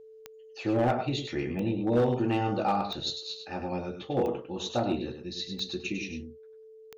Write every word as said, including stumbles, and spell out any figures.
Throughout history, many world-renowned artists have either taught or studied at this institution.